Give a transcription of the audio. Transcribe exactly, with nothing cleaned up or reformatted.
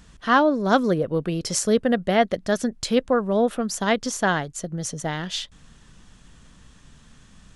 "How lovely it will be to sleep in a bed that doesn't tip or roll from side to side," said Missus Ash.